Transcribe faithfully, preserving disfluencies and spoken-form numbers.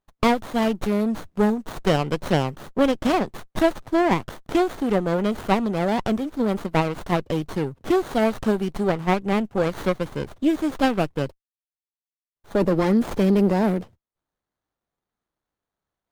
Outside germs won't stand a chance. When it counts, trust Clorox. Kills Pseudomonas, Salmonella, and influenza virus type A two. Kills SARS C o V two on hard non-porous surfaces. Use as directed. For the ones standing guard.